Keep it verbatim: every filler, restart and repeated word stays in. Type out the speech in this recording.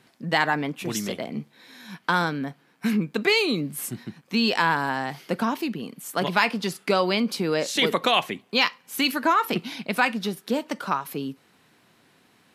that I'm interested in. Um, the beans, the uh, the coffee beans. Like well, if I could just go into it. C with, for coffee. Yeah, C for coffee. If I could just get the coffee